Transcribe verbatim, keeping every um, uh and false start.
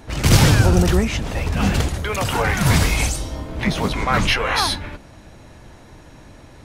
The whole immigration thing. Do not worry, baby. This was my choice.